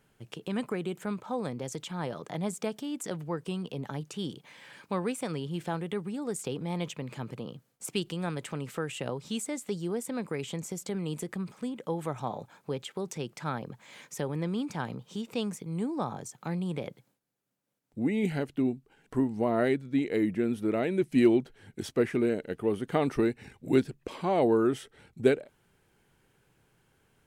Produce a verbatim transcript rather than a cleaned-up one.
Immigrated from Poland as a child and has decades of working in I T. More recently, he founded a real estate management company. Speaking on the twenty-first show, he says the U S immigration system needs a complete overhaul, which will take time. So in the meantime, he thinks new laws are needed. We have to provide the agents that are in the field, especially across the country, with powers that